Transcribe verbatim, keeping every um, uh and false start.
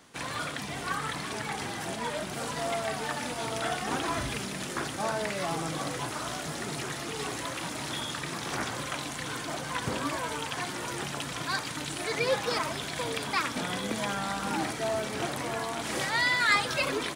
쓰레기 아이템이다. 아니야.